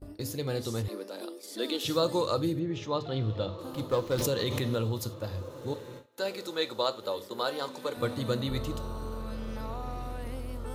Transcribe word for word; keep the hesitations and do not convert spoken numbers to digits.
इसलिए मैंने तुम्हें नहीं बताया। लेकिन शिवा को अभी भी विश्वास नहीं होता कि प्रोफेसर एक क्रिमिनल हो सकता है। वो कहता है कि तुम एक बात बताओ, तुम्हारी आंखों पर पट्टी बंधी हुई थी